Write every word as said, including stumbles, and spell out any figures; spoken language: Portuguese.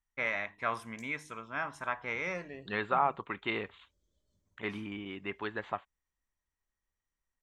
É, que é os ministros, né? Será que é ele? Exato, porque ele, depois dessa